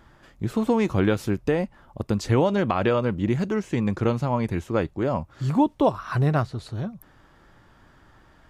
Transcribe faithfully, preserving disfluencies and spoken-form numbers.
이 소송이 걸렸을 때 어떤 재원을 마련을 미리 해둘 수 있는 그런 상황이 될 수가 있고요. 이것도 안 해놨었어요?